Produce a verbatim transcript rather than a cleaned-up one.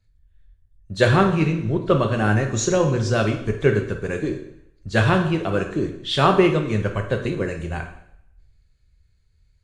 ஜஹாங்கீரின் மூத்த மகனான குஸ்ராவ் மிர்சாவை பெற்றெடுத்த பிறகு ஜஹாங்கீர் அவருக்கு ஷா பேகம் என்ற பட்டத்தை வழங்கினார்.